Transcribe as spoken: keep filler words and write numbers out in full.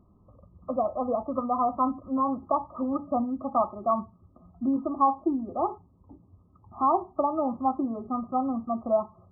okay, jeg vet ikke om det her er sant, men det er to kjønn på faderikon. De som har fire her, for det er noen som har fire, for det er noen som har tre.